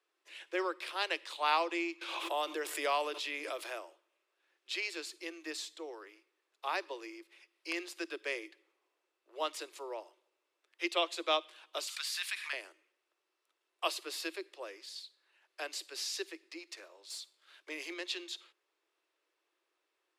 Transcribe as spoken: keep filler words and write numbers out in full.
They were kind of cloudy on their theology of hell. Jesus, in this story, I believe, ends the debate once and for all. He talks about a specific man, a specific place, and specific details. I mean, he mentions